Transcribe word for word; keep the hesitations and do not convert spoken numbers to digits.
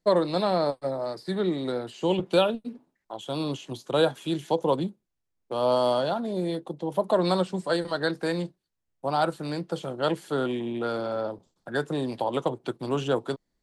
بفكر ان انا اسيب الشغل بتاعي عشان مش مستريح فيه الفترة دي. فيعني كنت بفكر ان انا اشوف اي مجال تاني، وانا عارف ان انت شغال في ال- الحاجات المتعلقة بالتكنولوجيا وكده.